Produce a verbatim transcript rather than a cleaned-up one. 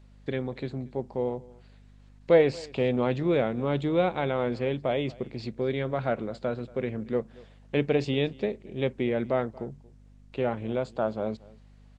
Creemos que es un poco, pues, que no ayuda, no ayuda al avance del país, porque sí podrían bajar las tasas. Por ejemplo, el presidente le pide al banco que bajen las tasas